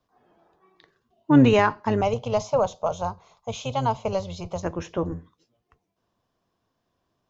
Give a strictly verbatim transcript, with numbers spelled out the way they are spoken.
Un dia, el mèdic i la seua esposa eixiren a fer les visites de costum.